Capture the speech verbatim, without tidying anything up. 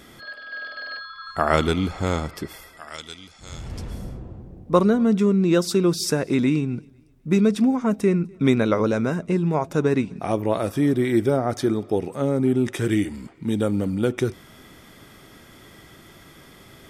على الهاتف. على الهاتف برنامج يصل السائلين بمجموعة من العلماء المعتبرين عبر أثير إذاعة القرآن الكريم من المملكة